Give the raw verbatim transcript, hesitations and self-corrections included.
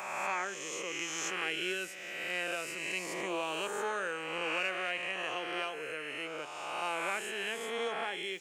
some ideas and uh, some things to uh, look for, or whatever I can to help you out with everything. But uh, watch the next video.